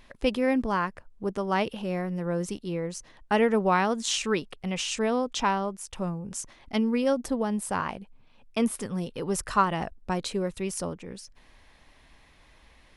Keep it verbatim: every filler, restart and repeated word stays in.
figure in black, with the light hair and the rosy ears, uttered a wild shriek in a shrill child's tones, and reeled to one side. Instantly it was caught up by two or three soldiers.